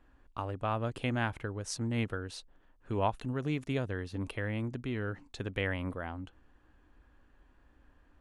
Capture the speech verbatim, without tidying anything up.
Ali Baba came after with some neighbors, who often relieved the others in carrying the bier to the burying ground.